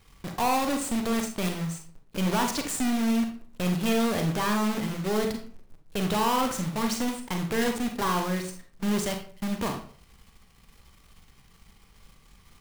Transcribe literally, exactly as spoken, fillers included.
of all the simplest things, in rustic scenery, in hill and down and wood, in dogs and horses and birds and flowers, music and book.